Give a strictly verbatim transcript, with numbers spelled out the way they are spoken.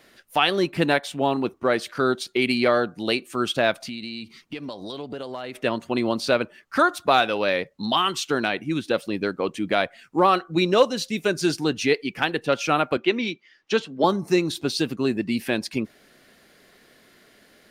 Finally connects one with Bryce Kurtz, eighty-yard late first half T D. Give him a little bit of life, down twenty-one seven. Kurtz, by the way, monster night. He was definitely their go-to guy. Ron, we know this defense is legit. You kind of touched on it, but give me just one thing specifically the defense can